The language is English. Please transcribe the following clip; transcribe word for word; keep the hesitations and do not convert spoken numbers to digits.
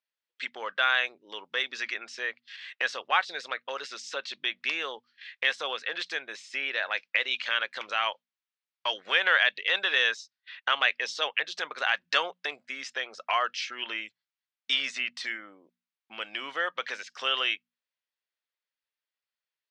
people are dying, little babies are getting sick. And so watching this, I'm like, oh, this is such a big deal. And so it's interesting to see that like Eddie kind of comes out a winner at the end of this. I'm like, it's so interesting because I don't think these things are truly easy to maneuver, because it's clearly